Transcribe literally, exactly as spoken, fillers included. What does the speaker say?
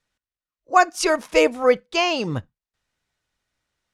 What's your favorite game?